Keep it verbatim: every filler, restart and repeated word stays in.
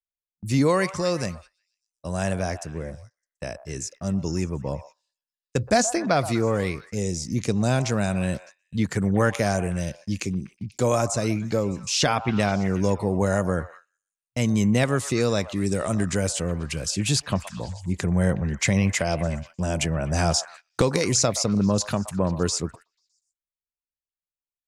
Vuori Clothing, a line of activewear that is unbelievable. The best thing about Vuori is you can lounge around in it. You can work out in it. You can go outside. You can go shopping down your local wherever. And you never feel like you're either underdressed or overdressed. You're just comfortable. You can wear it when you're training, traveling, lounging around the house. Go get yourself some of the most comfortable and versatile